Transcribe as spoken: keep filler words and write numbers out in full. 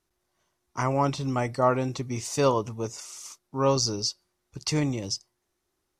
I wanted my garden to be filled with roses, petunias,